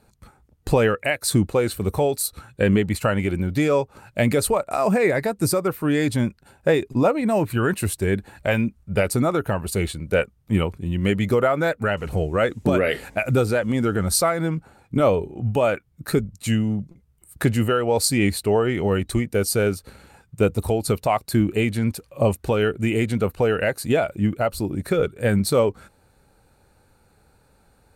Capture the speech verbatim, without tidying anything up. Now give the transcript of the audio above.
player X who plays for the Colts and maybe he's trying to get a new deal. And guess what? Oh, hey, I got this other free agent. Hey, let me know if you're interested. And that's another conversation that, you know, you maybe go down that rabbit hole, right? But right. Does that mean they're going to sign him? No. But could you could you very well see a story or a tweet that says that the Colts have talked to agent of player, the agent of player X? Yeah, you absolutely could. And so